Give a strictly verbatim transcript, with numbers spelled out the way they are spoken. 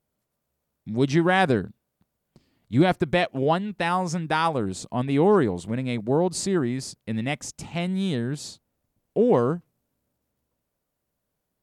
Would you rather? You have to bet one thousand dollars on the Orioles winning a World Series in the next ten years, or